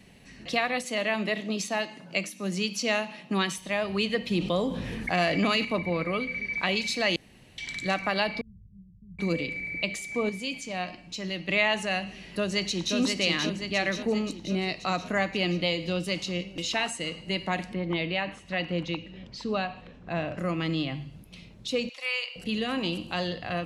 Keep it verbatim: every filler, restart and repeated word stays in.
Chiar aseară am vernisat expoziția noastră We the People, uh, Noi Poporul, aici la, la Palatul Culturii. Expoziția celebrează douăzeci și cinci de ani, iar acum ne apropiem de douăzeci și șase de parteneriat strategic S U A-România. Cei trei piloni al